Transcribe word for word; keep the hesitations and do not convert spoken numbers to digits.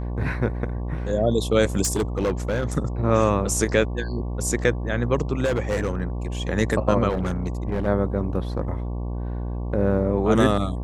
هي عالية شوية في الستريب كلاب، فاهم؟ اه. بس كانت يعني بس كانت يعني برضه اللعبة حلوة، ما ننكرش يعني، هي كانت اه مهمة يا ومهمتين. هي لعبة جامدة بصراحة. آه وريد. انا